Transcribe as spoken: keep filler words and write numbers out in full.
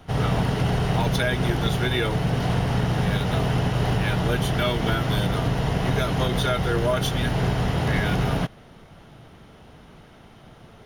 uh, I'll tag you in this video and uh, and let you know, man, that uh, you got folks out there watching you. And uh,